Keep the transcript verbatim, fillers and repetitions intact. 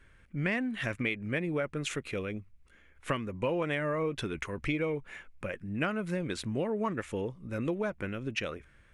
Men have made many weapons for killing, from the bow and arrow to the torpedo, but none of them is more wonderful than the weapon of the jellyfish.